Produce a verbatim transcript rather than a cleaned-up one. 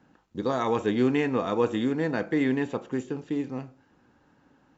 because I was a union what I was a union I pay union subscription fees mah